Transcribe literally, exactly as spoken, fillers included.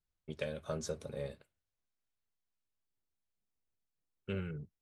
みたいな感じだったね。うん。